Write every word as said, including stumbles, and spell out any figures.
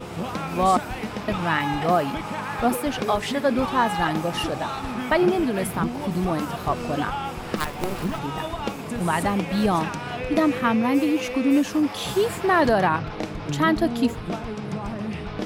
وای رنگایی، راستش عاشق دو تا از رنگاش شدم ولی نمیدونستم کدومو انتخاب کنم. هر دو رو دیدم. اومدم بیام دیدم همرنگ هیچ کدومشون کیف ندارم. چند تا کیف بود